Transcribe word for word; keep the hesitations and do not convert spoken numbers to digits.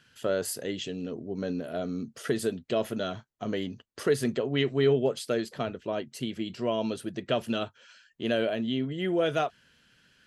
first Asian woman um, prison governor. I mean, prison. Go- we we all watch those kind of like T V dramas with the governor, you know, and you you were that